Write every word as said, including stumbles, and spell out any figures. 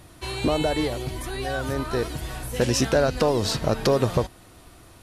mandaría, primeramente, felicitar a todos, a todos los papás.